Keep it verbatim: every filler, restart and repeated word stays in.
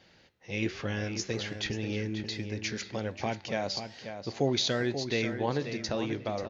Hey friends, thanks for tuning in to the Church Planner Podcast. Before we started today, wanted to tell you about